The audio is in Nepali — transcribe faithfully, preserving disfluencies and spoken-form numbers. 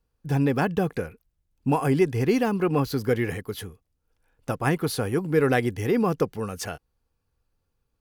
धन्यवाद, डाक्टर! म अहिले धेरै राम्रो महसुस गरिरहेको छु। तपाईँको सहयोग मेरा लागि धेरै महत्त्वपूर्ण छ।